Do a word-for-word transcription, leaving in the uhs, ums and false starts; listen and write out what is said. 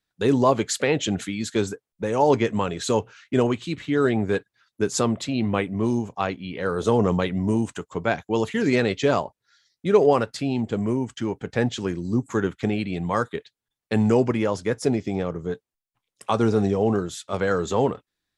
they love expansion fees because they all get money. So, you know, we keep hearing that that some team might move, that is Arizona might move to Quebec. Well, if you're the N H L, you don't want a team to move to a potentially lucrative Canadian market and nobody else gets anything out of it other than the owners of Arizona.